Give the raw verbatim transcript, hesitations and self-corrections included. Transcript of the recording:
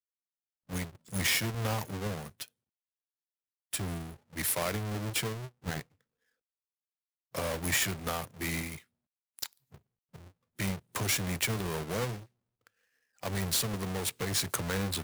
we we should not want to be fighting with each other. Right. Uh, we should not be be pushing each other away. I mean, some of the most basic commands of